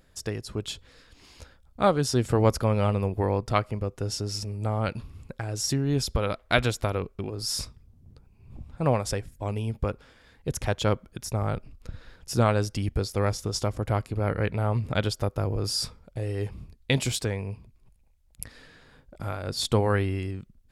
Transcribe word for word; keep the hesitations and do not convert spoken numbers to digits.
States, which obviously for what's going on in the world, talking about this is not as serious, but I just thought it, it was, I don't want to say funny, but it's catch up. It's not, it's not as deep as the rest of the stuff we're talking about right now. I just thought that was a interesting uh, story